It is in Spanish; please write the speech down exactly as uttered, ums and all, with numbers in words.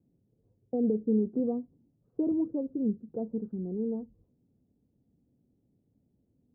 En definitiva, ser mujer significa ser femenina,